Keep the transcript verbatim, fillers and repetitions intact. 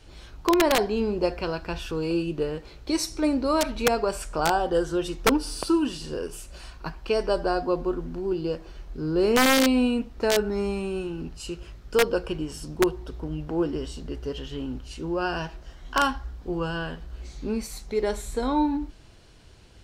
Como era linda aquela cachoeira, que esplendor de águas claras, hoje tão sujas. A queda d'água borbulha lentamente, todo aquele esgoto com bolhas de detergente. O ar, ah, o ar, inspiração